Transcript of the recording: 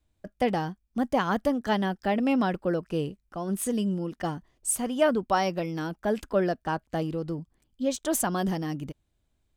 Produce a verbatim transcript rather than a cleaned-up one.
ಒತ್ತಡ ಮತ್ತೆ ಆತಂಕನ ಕಡ್ಮೆ ಮಾಡ್ಕೊಳೋಕೆ ಕೌನ್ಸೆಲಿಂಗ್ ಮೂಲ್ಕ ಸರ್ಯಾದ್ ಉಪಾಯಗಳ್ನ ಕಲ್ತ್‌ಕೊಳಕ್ಕಾಗ್ತಾ ಇರೋದು ಎಷ್ಟೋ ಸಮಾಧಾನ ಆಗಿದೆ.